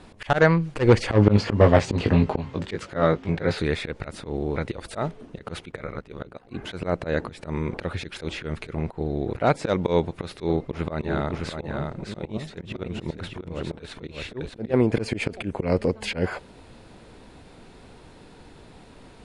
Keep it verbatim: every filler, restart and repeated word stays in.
Obszarem tego chciałbym spróbować w tym kierunku. Od dziecka interesuję się pracą radiowca jako speakera radiowego i przez lata jakoś tam trochę się kształciłem w kierunku pracy albo po prostu używania, używania i stwierdziłem, że mogę spróbować do swoich sił. Mediami interesuję się od kilku lat, od trzech.